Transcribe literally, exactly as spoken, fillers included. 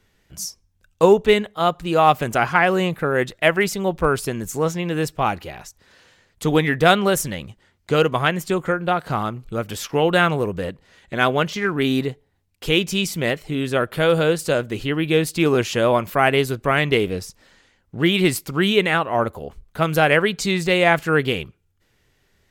Open up the offense. I highly encourage every single person that's listening to this podcast to, when you're done listening, go to behind the steel curtain dot com. You'll have to scroll down a little bit, and I want you to read K T Smith, who's our co-host of the Here We Go Steelers show on Fridays with Brian Davis. Read his three and out article. Comes out every Tuesday after a game.